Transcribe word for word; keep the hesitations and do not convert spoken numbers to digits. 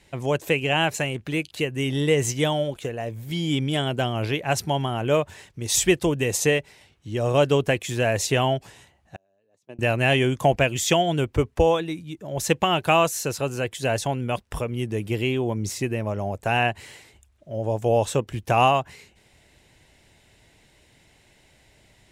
voie de fait grave, ça implique qu'il y a des lésions, que la vie est mise en danger à ce moment-là. Mais suite au décès, il y aura d'autres accusations. Euh, la semaine dernière, il y a eu comparution. On ne peut pas, on ne sait pas encore si ce sera des accusations de meurtre premier degré ou homicide involontaire. On va voir ça plus tard.